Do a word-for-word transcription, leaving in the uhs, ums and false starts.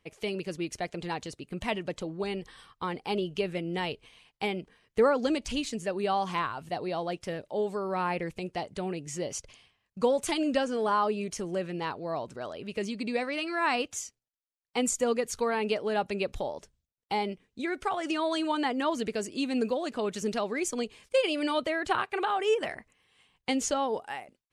thing because we expect them to not just be competitive, but to win on any given night. And there are limitations that we all have that we all like to override or think that don't exist. Goaltending doesn't allow you to live in that world, really, because you could do everything right and still get scored on, get lit up, and get pulled. And you're probably the only one that knows it, because even the goalie coaches until recently, they didn't even know what they were talking about either. And so uh,